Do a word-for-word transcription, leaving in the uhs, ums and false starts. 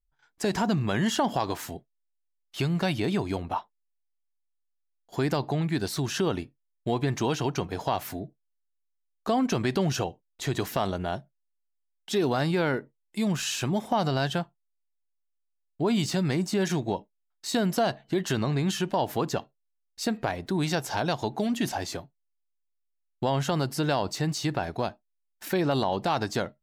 在他的门上画个符，应该也有用吧。回到公寓的宿舍里，我便着手准备画符。刚准备动手，却就犯了难。这玩意儿用什么画的来着？我以前没接触过，现在也只能临时抱佛脚，先百度一下材料和工具才行。网上的资料千奇百怪，费了老大的劲儿